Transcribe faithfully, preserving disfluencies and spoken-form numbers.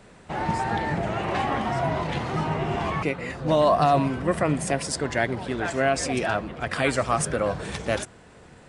Okay, well, um, we're from San Francisco Dragon Healers. We're actually um, a Kaiser hospital that's